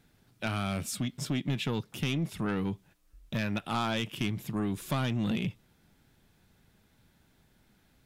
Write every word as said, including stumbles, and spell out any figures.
uh, Sweet Sweet Mitchell came through, and I came through finally.